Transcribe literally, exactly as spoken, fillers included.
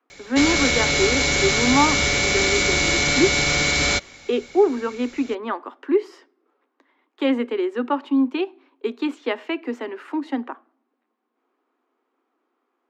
Venez regarder les moments où vous avez gagné le plus et où vous auriez pu gagner encore plus. Quelles étaient les opportunités et qu'est-ce qui a fait que ça ne fonctionne pas?